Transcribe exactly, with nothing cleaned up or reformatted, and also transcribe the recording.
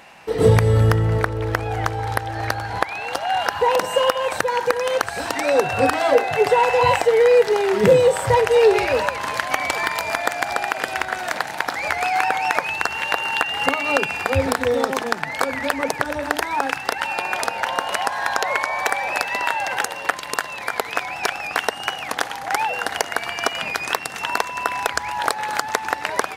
Thanks so much, Doctor Rich. Thank you. Good night. Enjoy the rest of your evening. Peace. Thank you. Fellas, ladies and gentlemen, doesn't get much better than that.